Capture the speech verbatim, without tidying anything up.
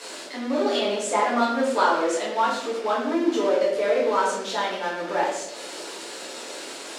And little Annie sat among her flowers and watched with wondering joy the fairy blossom shining on her breast.